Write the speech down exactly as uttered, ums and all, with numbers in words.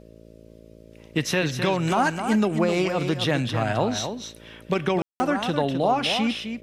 It says, "Go not in the way of the Gentiles, but go rather to the lost sheep